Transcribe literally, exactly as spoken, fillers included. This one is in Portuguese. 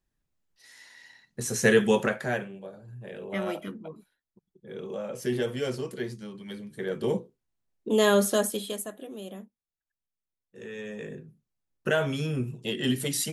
Essa série é boa pra caramba. É Ela, muito bom. ela... Você já viu as outras do, do mesmo criador? Não, eu só assisti essa primeira. É... Pra mim, e- ele fez